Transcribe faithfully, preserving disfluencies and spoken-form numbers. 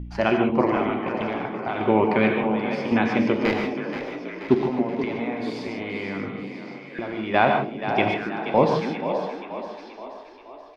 hacer algún programa que tenga algo que ver con medicina. Siento que tú como tienes eh, la habilidad y tienes la voz,